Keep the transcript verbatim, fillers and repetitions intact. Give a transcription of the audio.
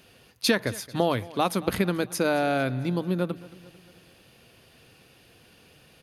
Check het, mooi. Laten we beginnen met uh, niemand minder dan...